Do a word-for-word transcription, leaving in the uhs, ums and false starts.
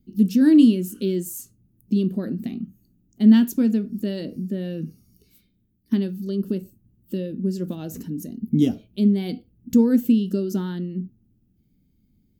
the journey is is the important thing. And that's where the the the kind of link with the Wizard of Oz comes in. Yeah. In that Dorothy goes on